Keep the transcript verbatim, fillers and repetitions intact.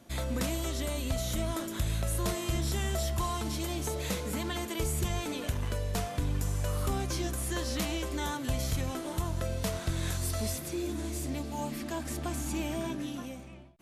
Ближе еще, слышишь, кончились землетрясения. Хочется жить нам еще. Спустилась любовь как спасение.